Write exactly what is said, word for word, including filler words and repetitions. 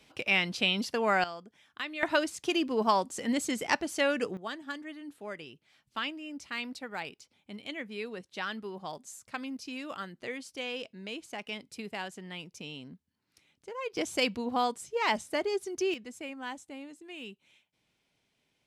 and change the world. I'm your host, Kitty Bucholtz, and this is episode one hundred forty, Finding Time to Write, an interview with John Bucholtz, coming to you on Thursday, May second, two thousand nineteen. Did I just say Bucholtz? Yes, that is indeed the same last name as me.